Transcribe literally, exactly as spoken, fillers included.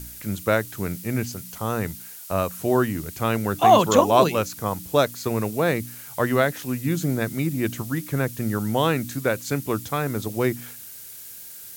back to an innocent time uh, for you, a time where things oh, were totally. a lot less complex. So in a way, are you actually using that media to reconnect in your mind to that simpler time as a way